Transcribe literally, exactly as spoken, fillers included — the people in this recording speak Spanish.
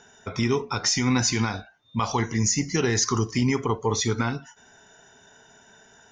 Partido Acción Nacional, bajo el principio de escrutinio proporcional.